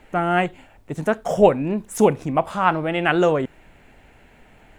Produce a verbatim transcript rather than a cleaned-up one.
ตายเดี๋ยวฉันจะขนส่วนหิมพานต์ไว้ในนั้นเลย